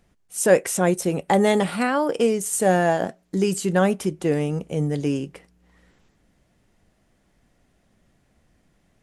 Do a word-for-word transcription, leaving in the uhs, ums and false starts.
So exciting. And then how is uh, Leeds United doing in the league?